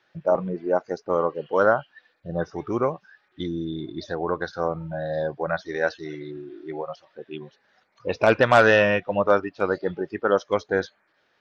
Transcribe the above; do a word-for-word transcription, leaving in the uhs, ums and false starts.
aumentar mis viajes todo lo que pueda en el futuro y, y seguro que son eh, buenas ideas y, y buenos objetivos. Está el tema de, como tú has dicho, de que en principio los costes